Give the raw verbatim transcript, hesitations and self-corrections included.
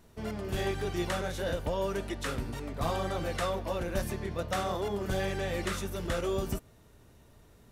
एक दीवाना शेफ और किचन, खाना मैं खाऊं और रेसिपी बताऊं, नए नए डिशेस मैं रोज